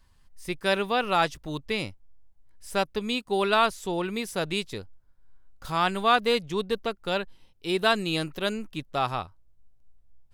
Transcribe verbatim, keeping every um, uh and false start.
सिकरवर राजपूतें सतमीं कोला सोलहमीं सदी च खानवा दे जुद्ध तक्कर एह्‌दा नियंत्रण कीता हा।